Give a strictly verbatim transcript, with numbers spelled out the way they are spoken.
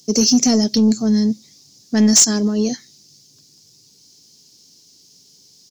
بدهی تلقی می‌کنند و نه سرمایه.